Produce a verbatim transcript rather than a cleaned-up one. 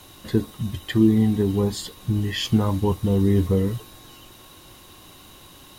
It is between the West Nishnabotna River.